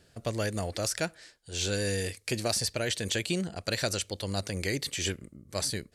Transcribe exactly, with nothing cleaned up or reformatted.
Napadla jedna otázka, že keď vlastne spravíš ten check-in a prechádzaš potom na ten gate, čiže vlastne